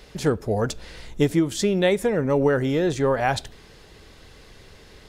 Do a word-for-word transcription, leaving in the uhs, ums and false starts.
Report. If you've seen Nathan or know where he is, you're asked